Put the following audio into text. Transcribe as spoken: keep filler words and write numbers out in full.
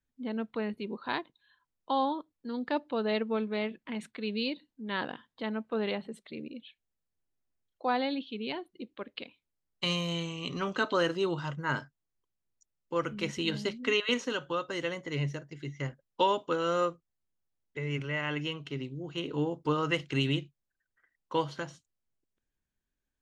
ya no puedes dibujar, o nunca poder volver a escribir nada, ya no podrías escribir. ¿Cuál elegirías y por qué? Eh, nunca poder dibujar nada, porque si yo sé Ujú. escribir, se lo puedo pedir a la inteligencia artificial, o puedo pedirle a alguien que dibuje, o puedo describir cosas